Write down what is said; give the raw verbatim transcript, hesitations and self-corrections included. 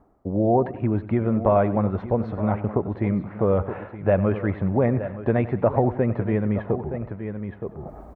award he was given by one of the sponsors of the national football team for their most recent win, donated the whole thing to Vietnamese football.